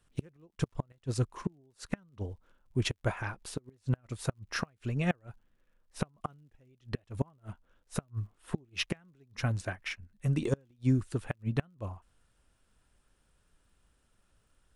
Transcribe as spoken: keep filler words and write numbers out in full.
He had looked upon it as a cruel scandal, which had perhaps arisen out of some trifling error, some unpaid debt of honour, some foolish gambling transaction in the early youth of Henry Dunbar.